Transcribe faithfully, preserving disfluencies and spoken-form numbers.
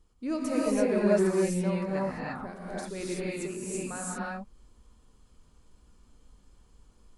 You'll take another whiskey, no doubt now, persuaded me to smile.